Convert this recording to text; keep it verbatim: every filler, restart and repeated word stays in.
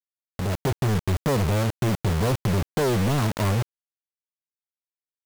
About fifteen percent of all seats in West of the third now are